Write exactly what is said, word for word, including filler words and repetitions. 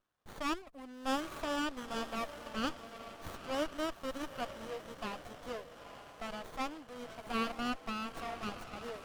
सन् उन्नाइस सय निनानब्बेमा स्प्रेडले फेरि प्रतियोगिता जित्यो, तर सन् दुई हजारमा पाँचौँमा छर्यो।